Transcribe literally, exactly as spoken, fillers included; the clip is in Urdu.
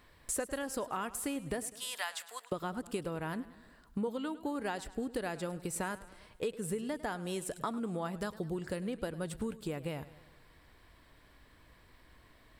سترہ سو آٹھ سے دس کی راجپوت بغاوت کے دوران مغلوں کو راجپوت راجاؤں کے ساتھ ایک ذلت آمیز امن معاہدہ قبول کرنے پر مجبور کیا گیا۔